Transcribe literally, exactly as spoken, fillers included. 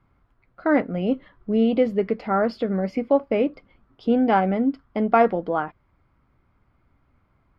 Currently, Weed is the guitarist of Mercyful Fate, King Diamond, and Bible Black.